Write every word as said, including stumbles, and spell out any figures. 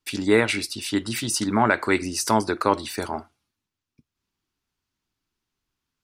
filière justifiait difficilement la coexistence de corps différents.